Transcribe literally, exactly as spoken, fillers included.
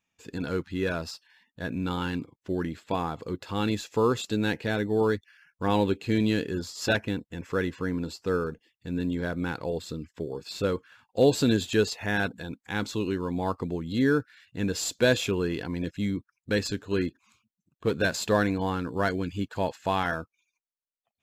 in O P S at nine forty-five. Ohtani's first in that category. Ronald Acuna is second, and Freddie Freeman is third. And then you have Matt Olson fourth. So Olson has just had an absolutely remarkable year, and especially, I mean, if you basically put that starting line right when he caught fire